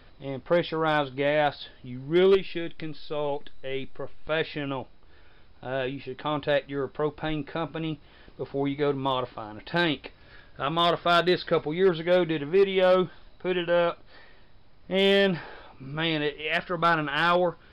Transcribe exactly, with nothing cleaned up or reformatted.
and pressurized gas, you really should consult a professional. Uh, you should contact your propane company before you go to modifying a tank. I modified this a couple years ago, did a video, put it up, and man, it, after about an hour